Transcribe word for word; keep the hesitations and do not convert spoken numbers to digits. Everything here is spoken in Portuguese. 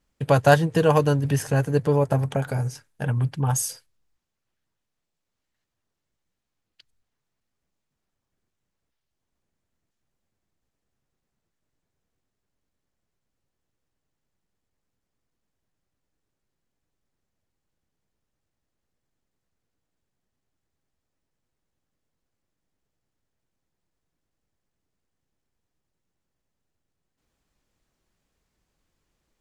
Tipo, a tarde inteira rodando de bicicleta e depois voltava pra casa. Era muito massa.